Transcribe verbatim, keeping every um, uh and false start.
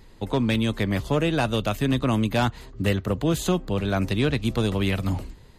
convenio que mejore la dotación económica del propuesto por el anterior equipo de gobierno.